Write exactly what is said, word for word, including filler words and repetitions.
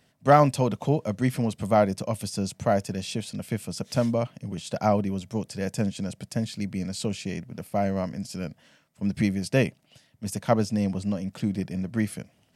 Brown told the court a briefing was provided to officers prior to their shifts on the fifth of September, in which the Audi was brought to their attention as potentially being associated with the firearm incident from the previous day. Mister Cabba's name was not included in the briefing.